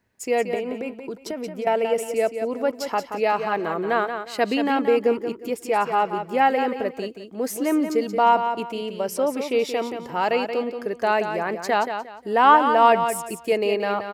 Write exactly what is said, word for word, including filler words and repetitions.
स्य डेन्बिग् उच्चविद्यालयस्य पूर्वछात्र्याः नाम्ना शबीना बेगम् इत्यस्याः विद्यालयं प्रति मुस्लिम् जिल्बाब् इति वसोविशेषं धारयितुं कृता याच्ञा ला लॉर्ड्स् इत्यनेन